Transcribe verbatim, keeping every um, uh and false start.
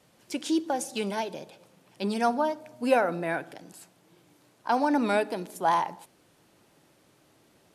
to keep us united. And you know what? We are Americans. I want American flags.